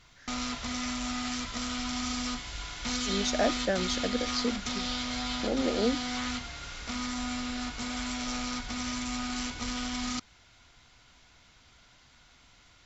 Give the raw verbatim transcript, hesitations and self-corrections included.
مش قادرة مش قادرة تشدي. المهم ايه،